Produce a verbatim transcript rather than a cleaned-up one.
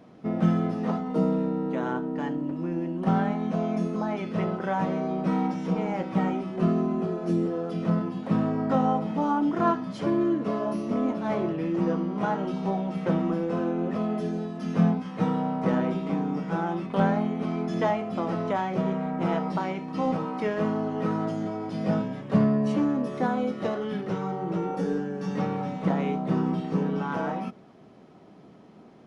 จากกันหมื่นไม้ไม่เป็นไรแค่ใจเอื้อมก็ความรักเชื่อไม่ให้เหลื่อมมั่นคงเสมอใจอยู่ห่างไกลใจต่อใจแอบไปพบเจอชื่นใจจนล้นเอ่อใจดูเธอหลาย